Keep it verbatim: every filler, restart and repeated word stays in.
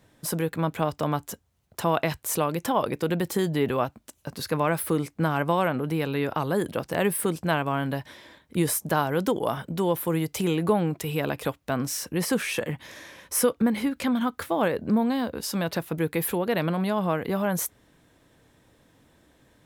så brukar man prata om att ta ett slag i taget. Och det betyder ju då att, att du ska vara fullt närvarande, och det gäller ju alla idrotter. Är du fullt närvarande just där och då, då får du ju tillgång till hela kroppens resurser. Så, men hur kan man ha kvar, många som jag träffar brukar ju fråga det, men om jag har, jag har en